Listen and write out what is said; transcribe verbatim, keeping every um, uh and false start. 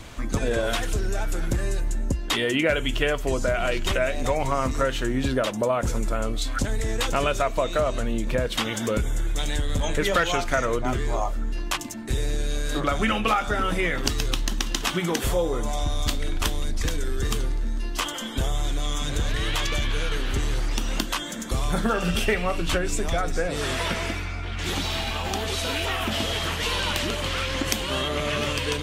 Yeah. Yeah, you gotta be careful with that Ike. That Gohan pressure, you just gotta block sometimes. Unless I fuck up and then you catch me, but his pressure is kind of O D. Like, we don't block around here. We go forward. I remember came out the tracer, goddamn.